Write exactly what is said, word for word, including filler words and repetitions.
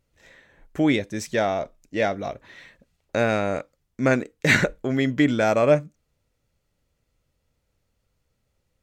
Poetiska jävlar. Uh, men, och min bildlärare